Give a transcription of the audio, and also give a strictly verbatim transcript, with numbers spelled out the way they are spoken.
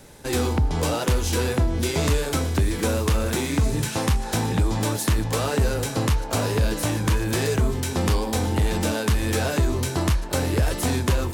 Поражением ты говоришь, любовь слепая, а я тебе верю, но не доверяю, а я тебя